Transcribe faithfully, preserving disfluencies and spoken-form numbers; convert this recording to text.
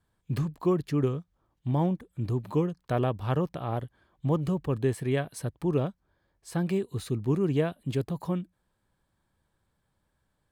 Dhupgarh ᱪᱩᱲᱟᱹ (mount Dhupgarh) ᱛᱟᱞᱟ ᱵᱷᱟᱨᱚᱛ ᱟᱨ ᱢᱚᱫᱽᱫᱷᱚᱯᱨᱚᱫᱮᱥ ᱨᱮᱭᱟᱜ ᱥᱟᱛᱯᱩᱨᱟ ᱥᱟᱸᱜᱮ ᱩᱥᱩᱞ ᱵᱩᱨᱩ ᱨᱮᱭᱟᱜ ᱡᱚᱛᱚᱠᱷᱚᱱ